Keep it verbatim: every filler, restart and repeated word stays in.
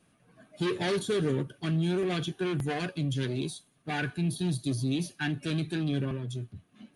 He also wrote on neurological war injuries, Parkinson's disease, and clinical neurology.